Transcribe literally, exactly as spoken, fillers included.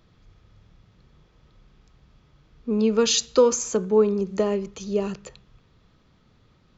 ни во что с собой не давит яд